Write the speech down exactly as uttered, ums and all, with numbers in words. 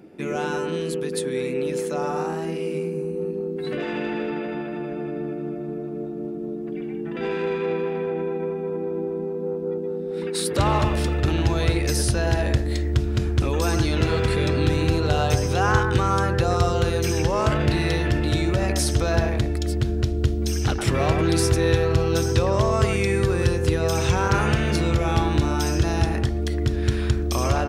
Your hands between your thighs. Stop and wait a sec. When you look at me like that, my darling, what did you expect? I'd probably still adore you with your hands around my neck, or I'd